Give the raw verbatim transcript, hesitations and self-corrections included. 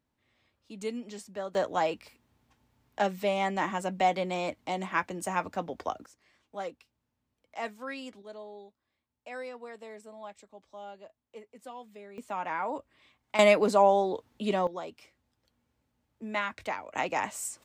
He didn't just build it like a van that has a bed in it and happens to have a couple plugs. Like, every little area where there's an electrical plug, it, it's all very thought out, and it was all, you know, like, mapped out, I guess.